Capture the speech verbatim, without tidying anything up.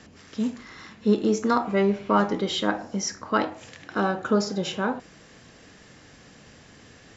okay, he is not very far to the shark, is quite uh, close to the shark.